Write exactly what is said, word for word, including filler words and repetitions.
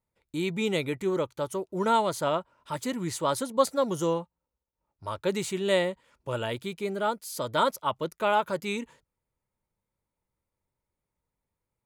AB. Negative रगताचो उणाव आसा हाचेर विस्वासच बसना म्हजो. म्हाका दिशिल्लें भलायकी केंद्रांत सदांच आपतकाळाखातीर